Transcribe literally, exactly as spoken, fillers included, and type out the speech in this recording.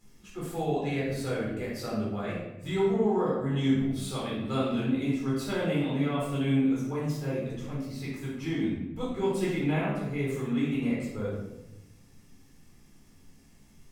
Before the episode gets underway, the Aurora Renewables Summit London is returning on the afternoon of Wednesday the twenty-sixth of June. Book your ticket now to hear from leading experts.